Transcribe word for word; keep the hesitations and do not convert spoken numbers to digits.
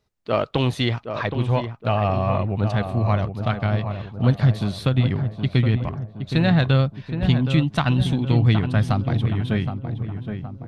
呃东西还不错，呃我们才孵化了大概我们开始设立有一个月吧，现在它的平均赞数都会有在三百左右，所以